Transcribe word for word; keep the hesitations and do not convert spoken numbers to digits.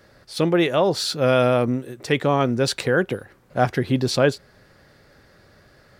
somebody else um, take on this character after he decides.